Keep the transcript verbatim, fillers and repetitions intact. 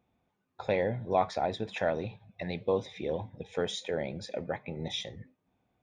Claire locks eyes with Charlie, and they both feel the first stirrings of recognition.